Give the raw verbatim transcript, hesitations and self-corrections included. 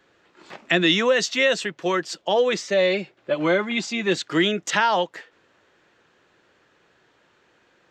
And the U S G S reports always say that wherever you see this green talc,